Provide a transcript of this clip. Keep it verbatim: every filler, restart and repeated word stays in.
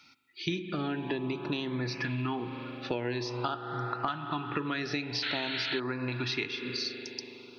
He earned the nickname Mister No for his un- uncompromising stance during negotiations.